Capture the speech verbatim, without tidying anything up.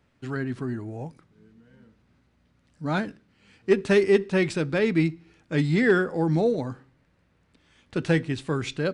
is ready for you to walk. Amen. Right? It, ta it takes a baby a year or more to take his first step.